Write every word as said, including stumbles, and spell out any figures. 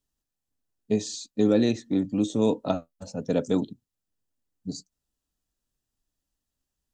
Es, el ballet es incluso hasta terapéutico.